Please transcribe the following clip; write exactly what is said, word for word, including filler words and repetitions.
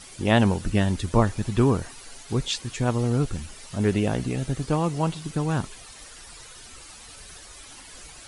The animal began to bark at the door, which the traveler opened, under the idea that the dog wanted to go out.